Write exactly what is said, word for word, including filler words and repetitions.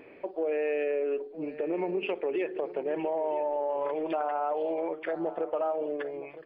Pues tenemos muchos proyectos, tenemos una, un, hemos preparado un,